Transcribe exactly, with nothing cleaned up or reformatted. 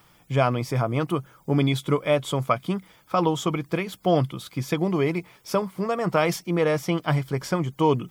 Já no encerramento, o ministro Edson Fachin falou sobre três pontos que, segundo ele, são fundamentais e merecem a reflexão de todos.